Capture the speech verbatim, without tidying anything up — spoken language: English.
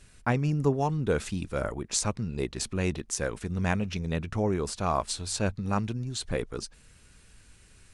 I mean the wander fever which suddenly displayed itself in the managing and editorial staffs of certain London newspapers.